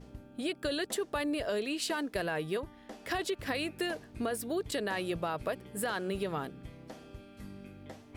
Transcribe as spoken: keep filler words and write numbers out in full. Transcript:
یہِ قٕلہٕ چھُ پننہِ عٲلی شان قلایِو، کھجہِ کھیہِ تہٕ مضبوٗط چنایہِ باپتھ زاننہٕ یِوان۔